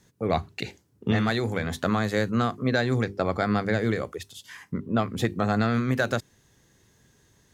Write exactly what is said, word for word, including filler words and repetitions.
lakki. Mm. En mä juhlinut sitä. Mä olisin, että no mitä juhlittavaa, kun en mä vielä yliopistossa. No sit mä sanoin, no mitä tässä